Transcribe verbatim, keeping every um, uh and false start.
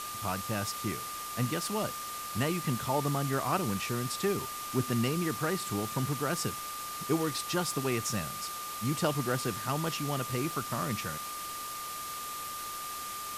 Podcast Q. And guess what? Now you can call them on your auto insurance too with the Name Your Price tool from Progressive. It works just the way it sounds. You tell Progressive how much you want to pay for car insurance.